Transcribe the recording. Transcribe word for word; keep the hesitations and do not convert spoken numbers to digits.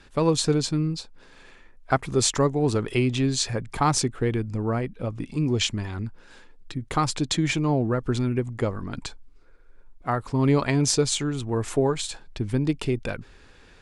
Fellow citizens, after the struggles of ages had consecrated the right of the Englishman to constitutional representative government, our colonial ancestors were forced to vindicate that